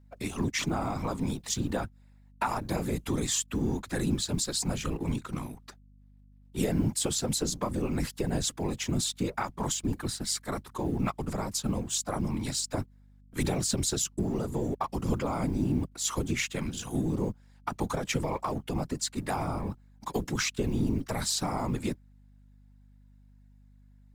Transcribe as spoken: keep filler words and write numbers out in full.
a i hlučná hlavní třída a davy turistů, kterým jsem se snažil uniknout. Jen co jsem se zbavil nechtěné společnosti a prosmíkl se zkratkou na odvrácenou stranu města, vydal jsem se s úlevou a odhodláním schodištěm vzhůru a pokračoval automaticky dál k opuštěným trasám vět.